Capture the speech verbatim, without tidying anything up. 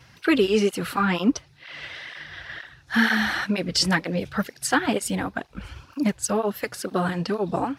pretty easy to find. Uh, maybe it's just not going to be a perfect size, you know, but it's all fixable and doable.